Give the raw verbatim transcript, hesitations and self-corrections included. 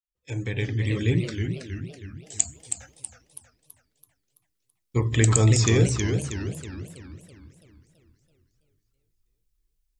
embedded video link. So click on save.